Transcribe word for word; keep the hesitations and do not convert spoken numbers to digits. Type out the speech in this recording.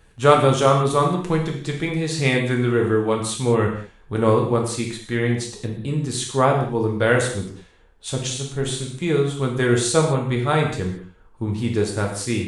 Jean Valjean was on the point of dipping his hand in the river once more, when all at once he experienced an indescribable embarrassment, such as a person feels when there is someone behind him whom he does not see.